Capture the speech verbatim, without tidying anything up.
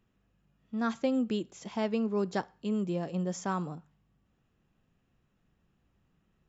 Nothing beats having Rojak India in the summer.